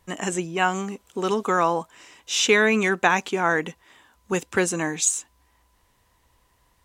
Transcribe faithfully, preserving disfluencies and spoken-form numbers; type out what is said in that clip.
as a young little girl sharing your backyard with prisoners.